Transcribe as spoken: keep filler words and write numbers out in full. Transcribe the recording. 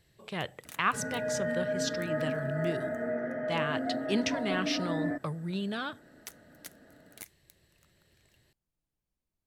Look at aspects of the history that are new, that international arena